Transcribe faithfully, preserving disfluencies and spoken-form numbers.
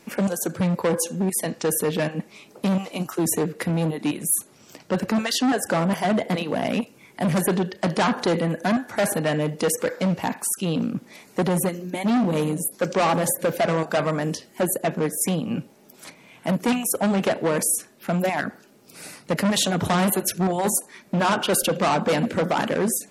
from the Supreme Court's recent decision in Inclusive Communities. But the Commission has gone ahead anyway and has ad- adopted an unprecedented disparate impact scheme that is in many ways the broadest the federal government has ever seen. And things only get worse from there. The Commission applies its rules not just to broadband providers,